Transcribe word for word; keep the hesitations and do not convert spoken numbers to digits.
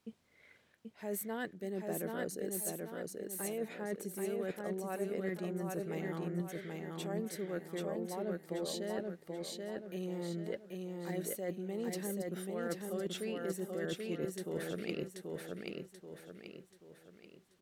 has not been a bed of roses. Bed of roses. I have had to deal with a lot of inner demons of my own, of my own, trying to work through a lot of bullshit, of bullshit, and and I've said many times before, poetry is a therapeutic tool for me, tool for me, tool for me, tool for me.